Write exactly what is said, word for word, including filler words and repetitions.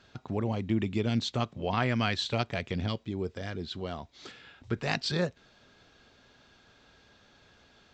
What do I do to get unstuck? Why am I stuck? I can help you with that as well. But that's it.